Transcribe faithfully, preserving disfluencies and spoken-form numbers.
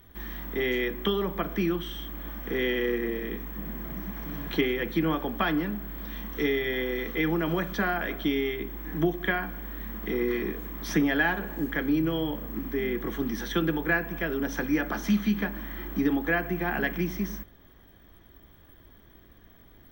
Eh, todos los partidos eh, que aquí nos acompañan, eh, es una muestra que busca eh, señalar un camino de profundización democrática, de una salida pacífica y democrática a la crisis.